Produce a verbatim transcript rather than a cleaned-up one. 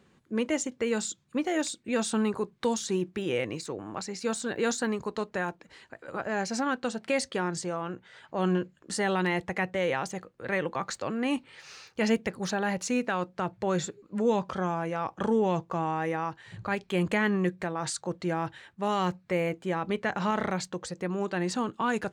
Miten sitten, jos, mitä jos, jos on niin kuin tosi pieni summa? Siis jos, jos sä niin kuin toteat, ää, sä sanoit tuossa, että keskiansio on, on sellainen, että käteen jää se reilu kaksi tonnia. Ja sitten kun sä lähdet siitä ottaa pois vuokraa ja ruokaa ja kaikkien kännykkälaskut ja vaatteet ja mitä, harrastukset ja muuta, niin se on aika